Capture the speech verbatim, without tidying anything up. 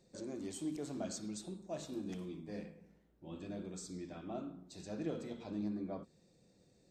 는 예수님께서 말씀을 선포하시는 내용인데 뭐 언제나 그렇습니다만 제자들이 어떻게 반응했는가